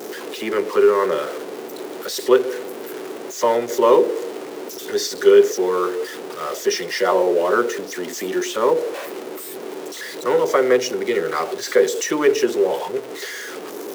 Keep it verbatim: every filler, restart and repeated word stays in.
You can even put it on a, a split foam float. This is good for uh, fishing shallow water, two, three feet or so. I don't know if I mentioned in the beginning or not, but this guy is two inches long.